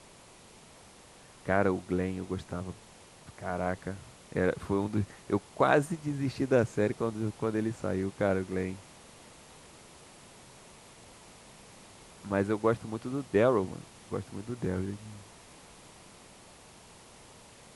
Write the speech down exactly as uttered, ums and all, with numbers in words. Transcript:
Cara, o Glenn eu gostava. Caraca. Era, foi um dos. Eu quase desisti da série quando, quando ele saiu, cara, o Glenn. Mas eu gosto muito do Daryl, mano. Gosto muito do Daryl. Ele-